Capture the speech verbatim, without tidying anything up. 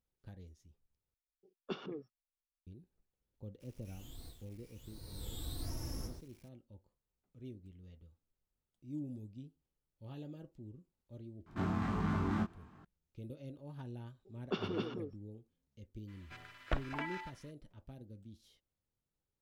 currency kod Ethereum onge e piny Amerka. Sirikal ok riw gi lwedo. Iumo gi. Ohala mar pur oriwo pur kendo en ohala mar maduong' e piny. Pur ni pasent apar gabich